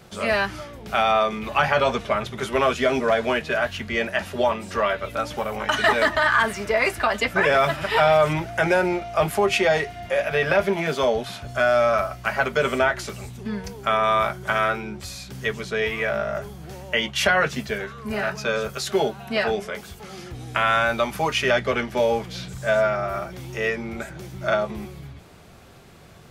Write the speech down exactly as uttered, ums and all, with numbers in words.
So, yeah. Um, I had other plans because when I was younger I wanted to actually be an F one driver. That's what I wanted to do. As you do, it's quite different. Yeah. Um, and then unfortunately I, at eleven years old uh, I had a bit of an accident. Mm. Uh, and it was a, uh, a charity do yeah. at a, a school, yeah. of all things. And unfortunately I got involved uh, in um,